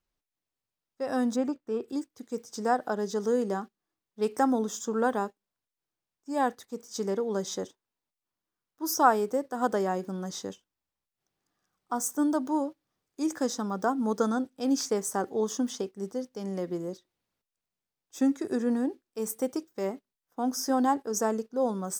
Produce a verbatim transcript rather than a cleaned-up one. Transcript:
ve öncelikle ilk tüketiciler aracılığıyla reklam oluşturularak diğer tüketicilere ulaşır. Bu sayede daha da yaygınlaşır. Aslında bu ilk aşamada modanın en işlevsel oluşum şeklidir denilebilir. Çünkü ürünün estetik ve fonksiyonel özellikli olması